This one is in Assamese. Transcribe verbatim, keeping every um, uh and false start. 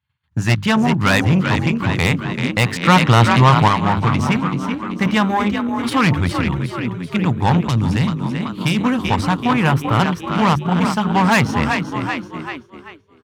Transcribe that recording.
যেতিয়া মোৰ ড্ৰাইভিং প্ৰশিক্ষকে এক্সট্ৰা ক্লাছ লোৱাৰ পৰামৰ্শ দিছিল তেতিয়া মই আচৰিত হৈছিলোঁ কিন্তু গম পালোঁ যে সেইবোৰে সঁচাকৈ ৰাস্তাত মোৰ আত্মবিশ্বাস বঢ়াইছে